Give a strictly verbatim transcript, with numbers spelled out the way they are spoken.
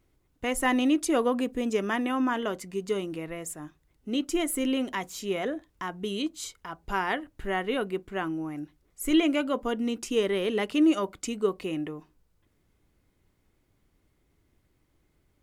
Pesani nitiyogo gi pinje mane oma loch gi Jo-Ingeresa. Nitie siling achiel, abich, apar, prariyo gi prang'wen. Silingego pod nitiere lakini ok tigo kendo.